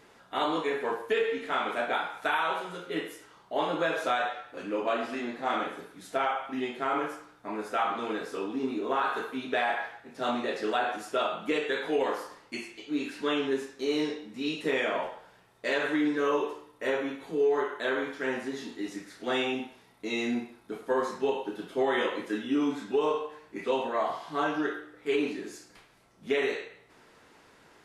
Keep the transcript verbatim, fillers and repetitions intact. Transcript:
I'm looking for fifty comments. I've got thousands of hits on the website, but nobody's leaving comments. If you stop leaving comments, I'm going to stop doing it. So leave me lots of feedback and tell me that you like the stuff. Get the course. It's, we explain this in detail. Every note, every chord, every transition is explained in the first book, the tutorial. It's a huge book. It's over a hundred pages. Get it.